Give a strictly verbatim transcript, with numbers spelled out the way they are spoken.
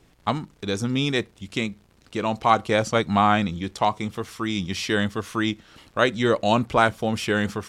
I'm. It doesn't mean that you can't get on podcasts like mine and you're talking for free and you're sharing for free, right? You're on platform sharing for